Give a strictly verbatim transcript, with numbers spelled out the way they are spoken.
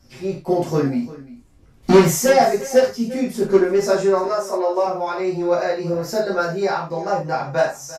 écrit contre lui. Il sait avec certitude ce que le messager d'Allah sallallahu alayhi wa alihi wa sallam a dit à Abdullah ibn Abbas.